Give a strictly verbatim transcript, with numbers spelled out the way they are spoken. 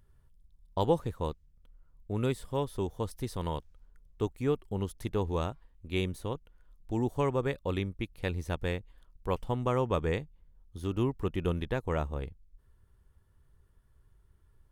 অৱশেষত ঊনৈশ শ চৌষষ্ঠি চনত টকিঅ'ত অনুষ্ঠিত হোৱা গেইমছত পুৰুষৰ বাবে অলিম্পিক খেল হিচাপে প্ৰথমবাৰৰ বাবে জুডোৰ প্ৰতিদ্বন্দ্বিতা কৰা হয়।